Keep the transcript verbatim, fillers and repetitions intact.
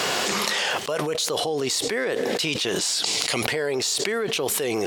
but which the Holy Spirit teaches, comparing spiritual things